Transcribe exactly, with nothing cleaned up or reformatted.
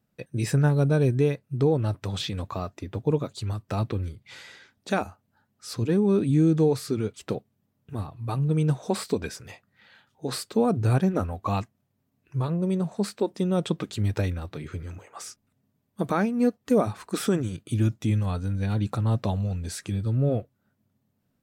リスナーが誰でどうなってほしいのかっていうところが決まった後に、じゃあ、それを誘導する人、まあ番組のホストですね。ホストは誰なのか、番組のホストっていうのはちょっと決めたいなというふうに思います。まあ、場合によっては複数人いるっていうのは全然ありかなとは思うんですけれども、